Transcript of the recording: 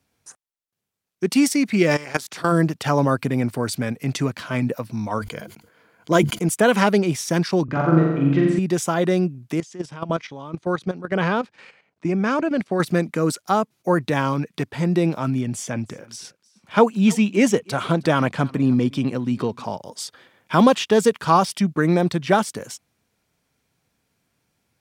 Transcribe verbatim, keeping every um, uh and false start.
The T C P A has turned telemarketing enforcement into a kind of market. Like, instead of having a central government agency deciding this is how much law enforcement we're going to have, the amount of enforcement goes up or down depending on the incentives. How easy is it to hunt down a company making illegal calls? How much does it cost to bring them to justice?